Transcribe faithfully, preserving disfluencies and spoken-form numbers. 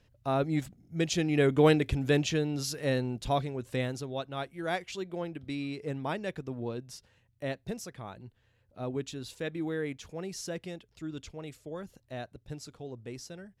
Um, you've mentioned, you know, going to conventions and talking with fans and whatnot. You're actually going to be in my neck of the woods at Pensacon, uh, which is February twenty-second through the twenty-fourth at the Pensacola Bay Center.